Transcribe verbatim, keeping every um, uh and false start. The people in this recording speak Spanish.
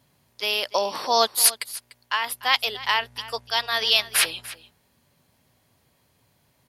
de Ojotsk hasta el Ártico canadiense.